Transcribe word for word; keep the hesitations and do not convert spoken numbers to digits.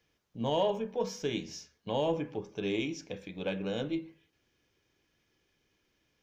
nove por seis. nove por três, que é a figura grande.